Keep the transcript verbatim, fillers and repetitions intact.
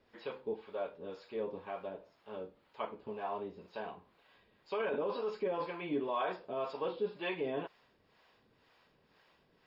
typical for that uh, scale to have that uh, type of tonalities and sound. So yeah, those are the scales going to be utilized. Uh, so let's just dig in.